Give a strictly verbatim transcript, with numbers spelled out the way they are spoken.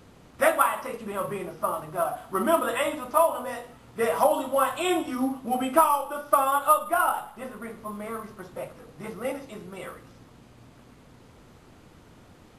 That's why it takes you to him being the Son of God. Remember, the angel told him that that Holy One in you will be called the Son of God. This is written from Mary's perspective. This lineage is Mary's.